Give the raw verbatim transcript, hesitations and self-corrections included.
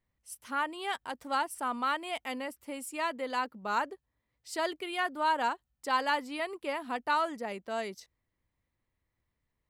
स्थानीय अथवा सामान्य एनेस्थीसिया देलाक बाद शल्यक्रिया द्वारा चालाजियनकेँ हटाओल जाइत अछि।